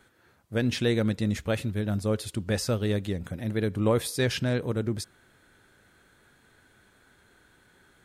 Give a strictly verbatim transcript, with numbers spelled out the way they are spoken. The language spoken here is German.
Wenn ein Schläger mit dir nicht sprechen will, dann solltest du besser reagieren können. Entweder du läufst sehr schnell oder du bist